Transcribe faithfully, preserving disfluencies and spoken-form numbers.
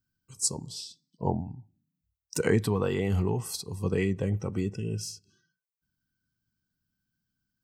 het soms. Om te uiten wat jij in gelooft, of wat jij denkt dat beter is.